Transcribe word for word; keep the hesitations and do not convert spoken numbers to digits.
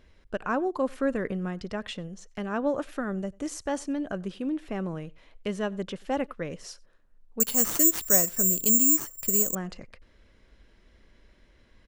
But I will go further in my deductions, and I will affirm that this specimen of the human family is of the Japhetic race, which has since spread from the Indies to the Atlantic.